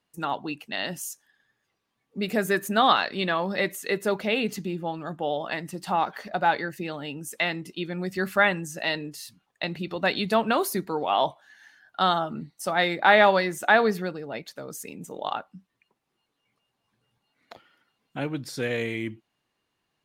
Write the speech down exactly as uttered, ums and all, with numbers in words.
not weakness, because it's not, you know, it's, it's okay to be vulnerable and to talk about your feelings, and even with your friends and, and people that you don't know super well. Um, so I, I always, I always really liked those scenes a lot. I would say